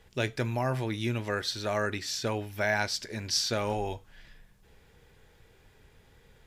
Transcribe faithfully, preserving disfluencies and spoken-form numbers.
like the Marvel universe is already so vast and so